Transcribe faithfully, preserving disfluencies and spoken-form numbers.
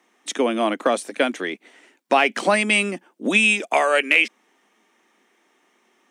going on across the country by claiming we are a nation.